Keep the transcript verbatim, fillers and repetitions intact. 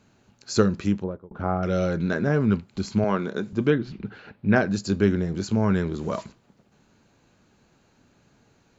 certain people like Okada, and not, not even the, the smaller, the big, not just the bigger names, the smaller names as well.